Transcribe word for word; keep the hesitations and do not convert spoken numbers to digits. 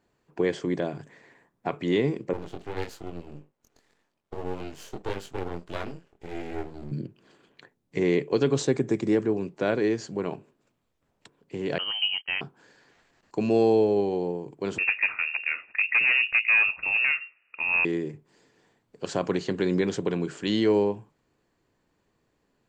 Puedes subir a, a pie. Para nosotros es un, un súper, súper buen plan. Eh, eh, otra cosa que te quería preguntar es, bueno, eh, ¿cómo, bueno, eh, o sea, por ejemplo, en invierno se pone muy frío?